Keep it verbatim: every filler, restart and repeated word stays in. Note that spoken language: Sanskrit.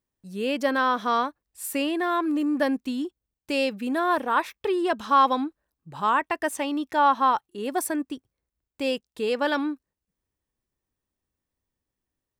ये जनाः सेनां निन्दन्ति ते विना राष्ट्रियभावं भाटकसैनिकाः एव सन्ति। ते केवलं